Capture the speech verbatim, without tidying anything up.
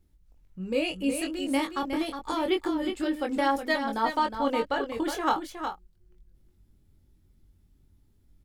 में इस म्हीनै अपने हर इक म्यूचुअल फंडै आस्तै मनाफा थ्होने पर खुश हा।